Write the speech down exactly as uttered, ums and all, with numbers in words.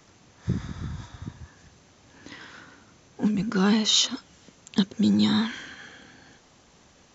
убегаешь от меня.